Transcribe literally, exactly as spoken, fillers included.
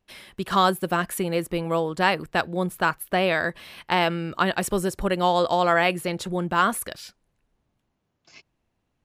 because the vaccine is being rolled out, that once that's there, um, I, I suppose it's putting all, all our eggs into one basket.